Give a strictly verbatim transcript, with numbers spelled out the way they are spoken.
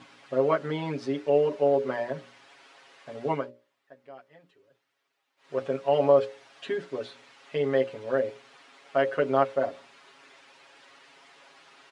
by what means the old, old man and woman had got into it with an almost toothless haymaking rate, I could not fathom.